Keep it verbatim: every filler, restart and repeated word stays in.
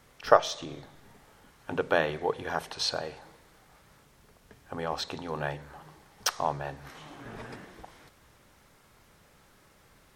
trust you and obey what you have to say. And we ask in your name. Amen.